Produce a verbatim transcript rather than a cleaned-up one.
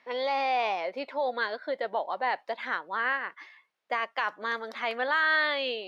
นั่นแหละที่โทรมาก็คือจะบอกว่าแบบจะถามว่าจะกลับมาเมืองไทยเมื่อไหร่